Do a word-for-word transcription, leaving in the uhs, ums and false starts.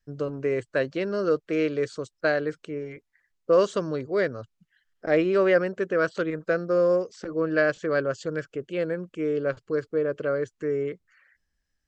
donde está lleno de hoteles, hostales, que todos son muy buenos. Ahí obviamente te vas orientando según las evaluaciones que tienen, que las puedes ver a través de,